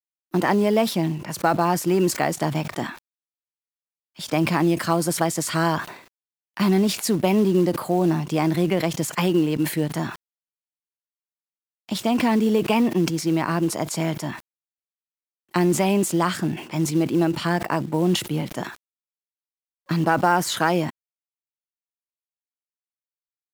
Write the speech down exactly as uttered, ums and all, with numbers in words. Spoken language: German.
Und an ihr Lächeln, das Barbars Lebensgeist erweckte. Ich denke an ihr krauses weißes Haar, eine nicht zu bändigende Krone, die ein regelrechtes Eigenleben führte. Ich denke an die Legenden, die sie mir abends erzählte. An Zanes Lachen, wenn sie mit ihm im Park Agbon spielte. An Barbars Schreie.